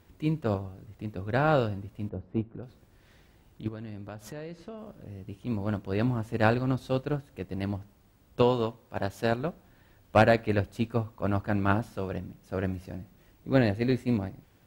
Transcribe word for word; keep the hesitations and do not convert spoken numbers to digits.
distintos, distintos grados, en distintos ciclos. Y bueno, en base a eso eh, dijimos, bueno, podíamos hacer algo nosotros, que tenemos todo para hacerlo, para que los chicos conozcan más sobre, sobre Misiones. Y bueno, y así lo hicimos.